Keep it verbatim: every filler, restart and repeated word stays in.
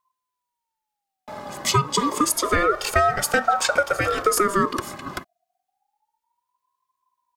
W przeddzień festiwalu trwają ostatnie przygotowania do zawodów.